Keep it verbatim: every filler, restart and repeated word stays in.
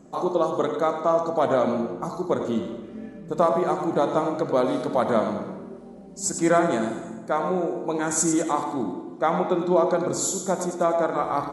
Aku telah berkata kepadamu, aku pergi, tetapi aku datang kembali kepadamu. Sekiranya kamu mengasihi aku, kamu tentu akan bersukacita karena aku